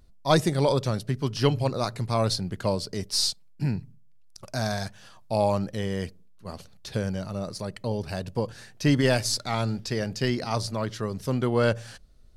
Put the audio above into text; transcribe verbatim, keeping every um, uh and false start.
I think a lot of the times people jump onto that comparison because it's uh, on a, well, Turner, I know it's like old head, but T B S and T N T as Nitro and Thunder were.